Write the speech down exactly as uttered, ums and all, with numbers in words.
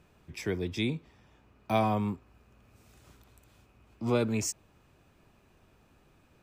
trilogy. Um, let me see.